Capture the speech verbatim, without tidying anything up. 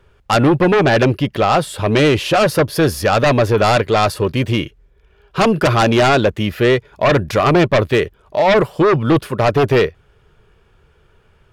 Anupama madam کی class ہمیشہ سب سے زیادہ مزیدار کلاس ہوتی تھی۔ ہم کہانیاں، لطیفے اور ڈرامے پڑھتے اور خوب لطف اٹھاتے تھے۔